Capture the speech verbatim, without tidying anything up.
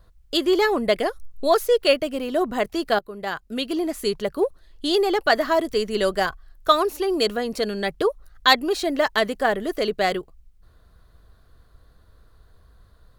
ఇదిలా ఉండగా, ఓసీ కేటగిరీలో భర్తీ కాకుండా మిగిలిన సీట్లకు ఈ నెల పదహారు తేదీలోగా కౌన్సెలింగ్ నిర్వహించనున్నట్టు అడ్మిషన్ల అధికారులు తెలిపారు.